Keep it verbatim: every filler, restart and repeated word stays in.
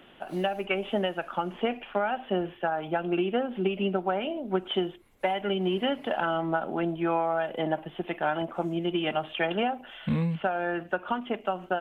Navigation as a concept for us as uh, young leaders leading the way, which is badly needed um, when you're in a Pacific Island community in Australia. Mm. So the concept of the